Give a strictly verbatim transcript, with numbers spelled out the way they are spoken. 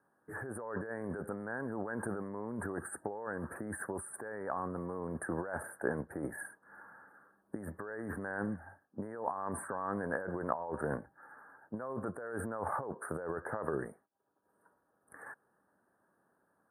has ordained that the men who went to the moon to explore in peace will stay on the moon to rest in peace. These brave men, Neil Armstrong and Edwin Aldrin, know that there is no hope for their recovery.